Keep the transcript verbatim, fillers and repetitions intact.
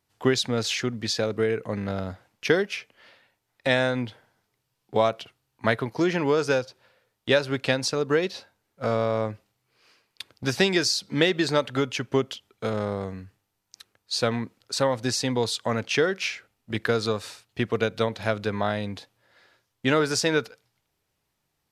Christmas should be celebrated on a church. And what my conclusion was that, yes, we can celebrate. Uh, the thing is, maybe it's not good to put um, some some of these symbols on a church because of people that don't have the mind. You know, it's the same that